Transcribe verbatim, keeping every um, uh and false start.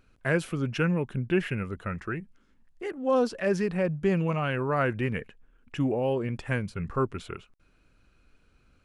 As for the general condition of the country, it was as it had been when I arrived in it, to all intents and purposes.